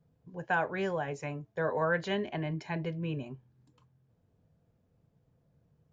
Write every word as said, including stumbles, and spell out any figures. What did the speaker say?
without realizing their origin and intended meaning.